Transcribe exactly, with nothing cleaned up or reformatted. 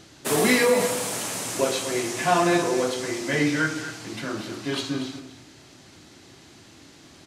The wheel, what's being counted or what's being measured in terms of distance